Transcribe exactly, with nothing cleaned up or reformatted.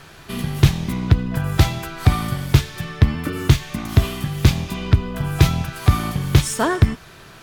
Sa